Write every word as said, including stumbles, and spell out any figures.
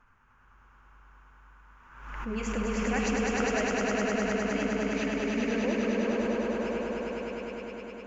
Мне с тобой страшно.